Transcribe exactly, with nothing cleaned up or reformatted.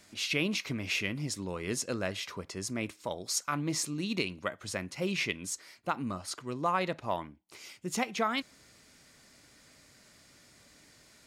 Exchange Commission, his lawyers allege Twitter's made false and misleading representations that Musk relied upon. The tech giant